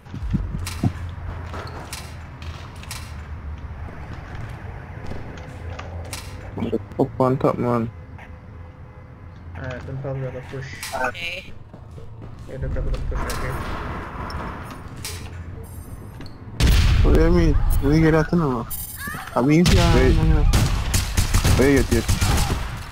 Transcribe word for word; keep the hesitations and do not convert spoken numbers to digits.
Oh, mantap man. Alright, then probably gotta push. Okay. Yeah, they're probably gonna push right here. What do you mean? Let me get out to know. I mean, yeah. Wait, wait, wait.